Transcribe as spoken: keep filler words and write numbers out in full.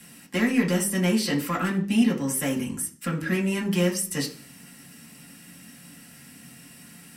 They're your destination for unbeatable savings, from premium gifts to